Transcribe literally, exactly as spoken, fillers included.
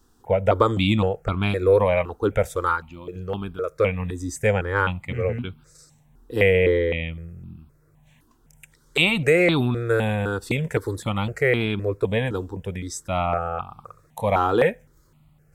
Da bambino per me loro erano quel personaggio, il nome dell'attore non esisteva neanche proprio. E, ed è un film che funziona anche molto bene da un punto di vista corale,